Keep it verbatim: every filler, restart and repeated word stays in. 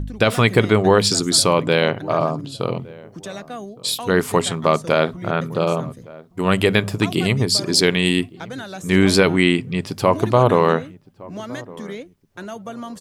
definitely could have been worse, as we saw there. Um, so just very fortunate about that. And um, you want to get into the game? Is is there any news that we need to talk about, or?